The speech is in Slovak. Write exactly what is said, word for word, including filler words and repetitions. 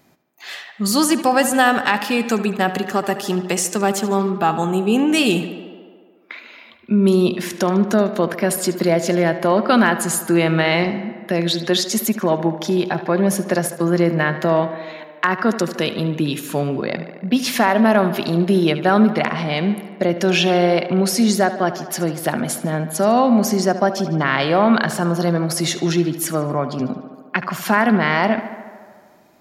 Zuzi, povedz nám, aké je to byť napríklad takým pestovateľom bavlny v Indii? My v tomto podcaste, priatelia, toľko nacestujeme, takže držte si klobúky a poďme sa teraz pozrieť na to, ako to v tej Indii funguje. Byť farmárom v Indii je veľmi drahé, pretože musíš zaplatiť svojich zamestnancov, musíš zaplatiť nájom a samozrejme musíš uživiť svoju rodinu. Ako farmár